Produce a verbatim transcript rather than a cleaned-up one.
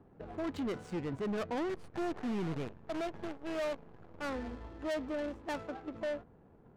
fortunate students in their own school community. It makes me feel um, good doing stuff for people.